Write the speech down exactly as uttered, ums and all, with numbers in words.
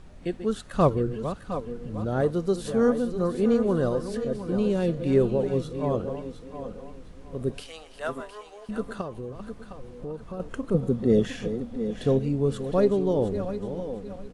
It was covered, and neither the servant nor anyone else had any idea what was on it. But the king never removed the cover or partook of the dish till he was quite alone.